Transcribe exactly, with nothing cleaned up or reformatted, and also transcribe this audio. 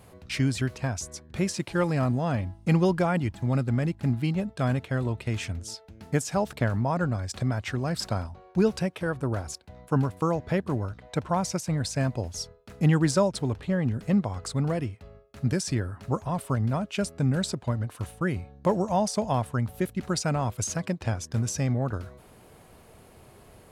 Choose your tests, pay securely online, and we'll guide you to one of the many convenient Dynacare locations. It's healthcare modernized to match your lifestyle. We'll take care of the rest, from referral paperwork to processing your samples, and your results will appear in your inbox when ready. This year, we're offering not just the nurse appointment for free, but we're also offering fifty percent off a second test in the same order.